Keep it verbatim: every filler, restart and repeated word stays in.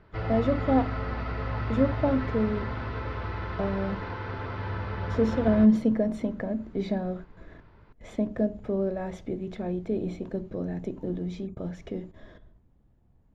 Ben, je crois, je crois que euh, ce sera un cinquante cinquante, genre cinquante pour la spiritualité et cinquante pour la technologie, parce que